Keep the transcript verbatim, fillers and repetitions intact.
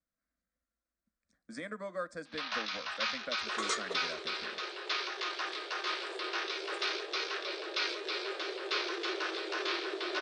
Xander Bogaerts has been the worst. I think that's what he was trying to get at there.